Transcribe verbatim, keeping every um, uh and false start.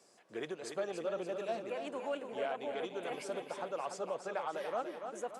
جريدو الاسباني اللي ضرب النادي الاهلي، جريدو هو اللي يعني جريدو لما ساب اتحاد العاصمه طلع على ايران بالظبط.